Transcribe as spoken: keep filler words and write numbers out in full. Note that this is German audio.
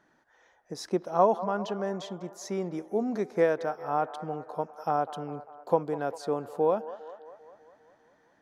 Es gibt auch manche Menschen, die ziehen die umgekehrte Atmung, Atemkombination vor.